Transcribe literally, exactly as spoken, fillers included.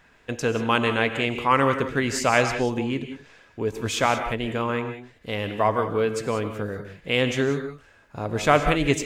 into the Monday night game. Connor with a pretty sizable lead with Rashad Penny going and Robert Woods going for Andrew. Uh, Rashad Penny gets